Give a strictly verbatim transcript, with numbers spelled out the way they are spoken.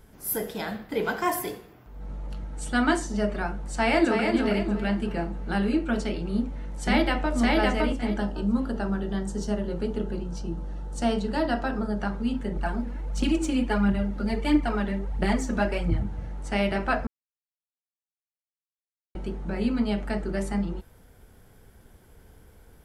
Sekian, terima kasih. Selamat sejahtera. Saya Loganya dari kumpulan tiga. Melalui projek ini, saya dapat mempelajari tentang ilmu ketamadunan secara lebih terperinci. Saya juga dapat mengetahui tentang ciri-ciri tamadun, pengertian tamadun, dan sebagainya. Saya dapat bagi menyiapkan tugasan ini.